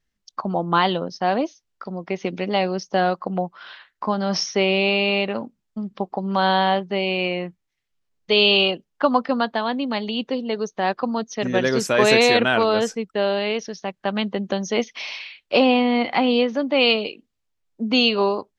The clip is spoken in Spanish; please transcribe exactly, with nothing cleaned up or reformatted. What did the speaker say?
como malo, ¿sabes? Como que siempre le ha gustado como conocer un poco más de, de, como que mataba animalitos y le gustaba como Y a él observar le sus gusta cuerpos diseccionarlos. y todo eso, exactamente. Entonces, eh, ahí es donde digo.